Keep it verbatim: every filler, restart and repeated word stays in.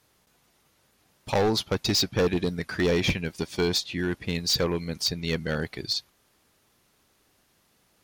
Poles participated in the creation of the first European settlements in the Americas.